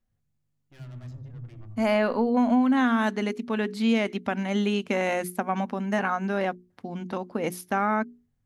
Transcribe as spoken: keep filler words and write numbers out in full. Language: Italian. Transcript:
Io non l'ho mai sentito prima. È u- una delle tipologie di pannelli che stavamo ponderando è appunto questa